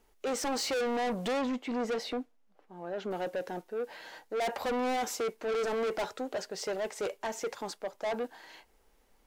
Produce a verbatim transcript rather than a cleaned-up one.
essentiellement deux utilisations. Enfin, voilà, je me répète un peu. La première, c'est pour les emmener partout, parce que c'est vrai que c'est assez transportable.